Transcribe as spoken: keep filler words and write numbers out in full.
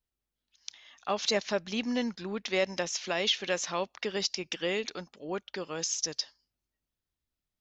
Auf der verbliebenen Glut werden das Fleisch für das Hauptgericht gegrillt und Brot geröstet.